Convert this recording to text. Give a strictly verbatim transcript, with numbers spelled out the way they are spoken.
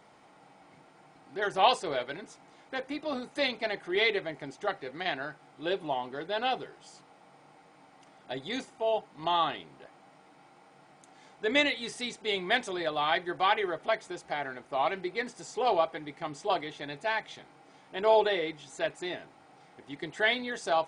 There's also evidence that people who think in a creative and constructive manner live longer than others. A youthful mind. The minute you cease being mentally alive, your body reflects this pattern of thought and begins to slow up and become sluggish in its action, and old age sets in. If you can train yourself